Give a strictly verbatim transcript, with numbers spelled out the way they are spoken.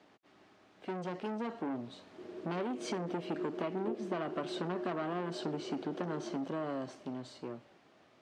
Fins a quinze punts. Mèrits cientificotècnics de la persona que avala la sol·licitud en el centre de destinació.